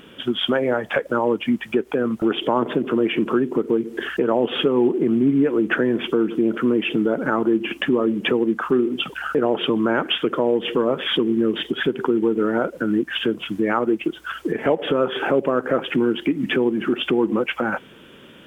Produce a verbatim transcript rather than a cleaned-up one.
some A I technology to get them response information pretty quickly. It also immediately transfers the information of that outage to our utility crews. It also maps the calls for us so we know specifically where they're at and the extent of the outages. It helps us help our customers get utilities restored much faster.